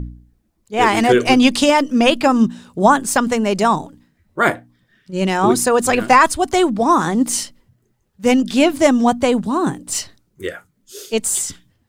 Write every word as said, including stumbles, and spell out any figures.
Yeah, and it, and you can't make them want something they don't. Right. You know, we, so it's like yeah. if that's what they want, then give them what they want. Yeah. It's